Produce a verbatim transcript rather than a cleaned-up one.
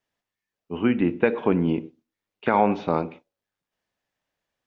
Rue des Tacreniers, quarante-cinq,